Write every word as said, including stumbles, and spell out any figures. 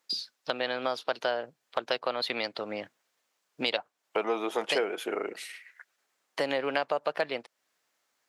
También es más falta, falta de conocimiento mía. Mira. Pero los dos son ten, chéveres, sí, obvio. Tener una papa caliente